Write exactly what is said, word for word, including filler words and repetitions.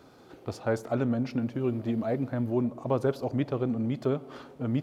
Das heißt, alle Menschen in Thüringen, die im Eigenheim wohnen, aber selbst auch Mieterinnen und Mieter, äh,